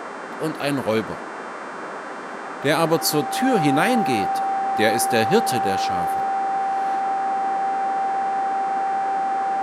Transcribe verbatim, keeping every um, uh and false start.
und ein Räuber. Der aber zur Tür hineingeht, der ist der Hirte der Schafe.